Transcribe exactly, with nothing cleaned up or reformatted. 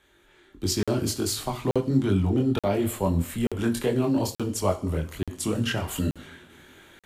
Bisher ist es Fachleuten gelungen, drei von vier Blindgängern aus dem Zweiten Weltkrieg zu entschärfen.